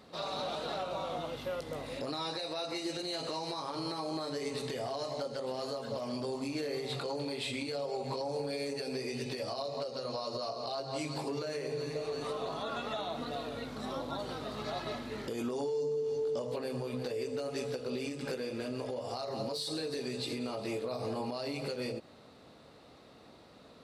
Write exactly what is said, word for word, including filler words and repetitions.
उन्हें आके बाकी जितनी कौम हन्ना उन्होंने इज्तिहाद का दरवाजा बंद हो गया है। इस कौम शिया वो कौम है जिन्हें इज्तिहाद का दरवाजा आज ही खुले। लोग अपने मुजतहिदां की तकलीद करें, हर मसले दे विच इन्हां दी रहनुमाई करें।